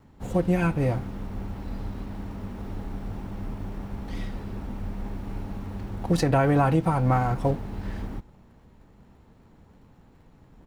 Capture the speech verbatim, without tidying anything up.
โคตรยากเลยอ่ะกูเสียดายเวลาที่ผ่านมาเขา